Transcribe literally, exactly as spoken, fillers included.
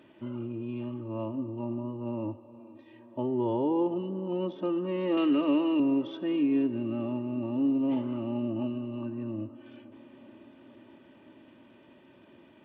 اللهم صل على سيدنا مولانا